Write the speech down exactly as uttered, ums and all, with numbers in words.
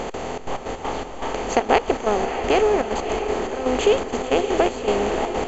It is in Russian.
собаки плавают первый раз научись течение в бассейне